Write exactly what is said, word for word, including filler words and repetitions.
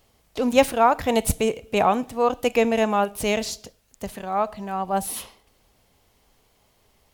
Um diese Frage zu be- beantworten, gehen wir einmal zuerst der Frage nach, was